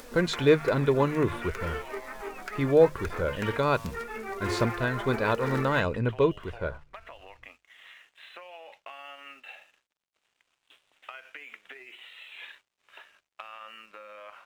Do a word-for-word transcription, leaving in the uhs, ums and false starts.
Ernst lived under one roof with her. He walked with her in the garden, and sometimes went out on the Nile in a boat with her. So, and I picked this, and uh,